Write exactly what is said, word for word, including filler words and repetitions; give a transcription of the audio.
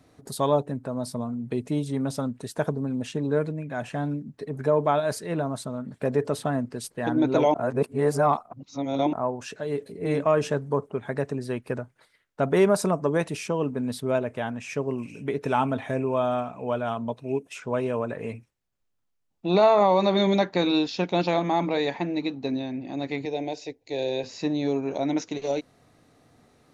اتصالات انت مثلا بتيجي مثلا بتستخدم الماشين ليرنينج عشان ت- تجاوب على اسئله مثلا كديتا ساينتست، يعني خدمة لو العملاء اجهزه او ش- اي اي اي شات بوت والحاجات اللي زي كده. طب ايه مثلا طبيعه الشغل بالنسبه لك؟ يعني الشغل بيئه العمل حلوه ولا مضغوط شويه ولا ايه؟ لا، وانا بيني وبينك الشركه اللي انا شغال معاها مريحني جدا. يعني انا كده كده ماسك سينيور، انا ماسك الاي اي